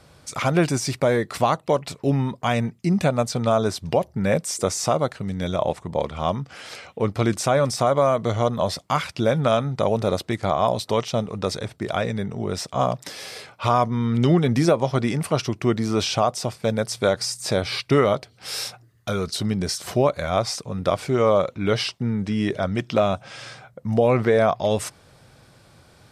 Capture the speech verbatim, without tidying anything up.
Handelt es sich bei QuarkBot um ein internationales Botnetz, das Cyberkriminelle aufgebaut haben. Und Polizei und Cyberbehörden aus acht Ländern, darunter das B K A aus Deutschland und das F B I in den U S A, haben nun in dieser Woche die Infrastruktur dieses Schadsoftware-Netzwerks zerstört. Also zumindest vorerst. Und dafür löschten die Ermittler Malware auf